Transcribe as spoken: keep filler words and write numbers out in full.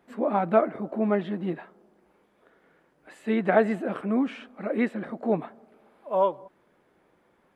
وأعضاء الحكومة الجديدة. السيد عزيز أخنوش رئيس الحكومة.